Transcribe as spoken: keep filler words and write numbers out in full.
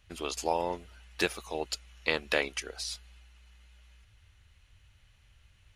was long, difficult, and dangerous.